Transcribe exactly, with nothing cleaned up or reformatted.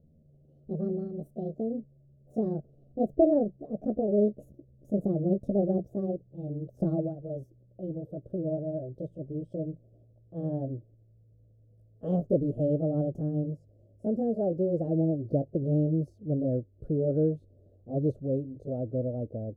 if I'm not mistaken. So it's been a, a couple weeks since I went to their website and saw what was able for pre-order or distribution. Um, I have to behave a lot of times. Sometimes what I do is I won't get the games when they're pre-orders. I'll just wait until I go to like a